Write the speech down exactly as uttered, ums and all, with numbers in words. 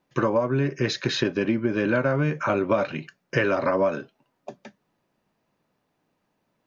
Probable es que se derive del árabe al-barri, el arrabal.